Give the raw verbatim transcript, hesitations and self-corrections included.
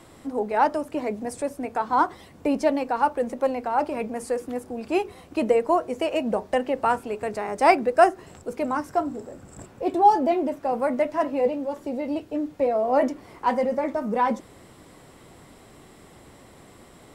हो गया तो उसकी हेडमिस्ट्रेस ने कहा, टीचर ने कहा, प्रिंसिपल ने कहा कि हेडमिस्ट्रेस ने स्कूल की कि देखो इसे एक डॉक्टर के पास लेकर जाया जाए बिकॉज उसके मार्क्स कम हो गए। It was then discovered that her hearing was severely impaired as a result of graduate